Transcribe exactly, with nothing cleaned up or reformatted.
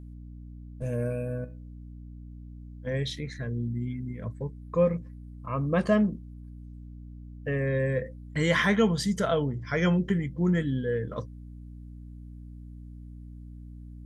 آه ماشي، خليني افكر. عامة، آه هي حاجة بسيطة قوي، حاجة ممكن يكون ال-